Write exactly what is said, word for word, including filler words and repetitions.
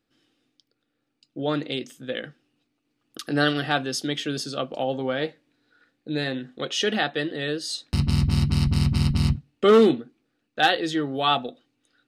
one eighth there. And then I'm going to have this, make sure this is up all the way. And then what should happen is, boom, that is your wobble.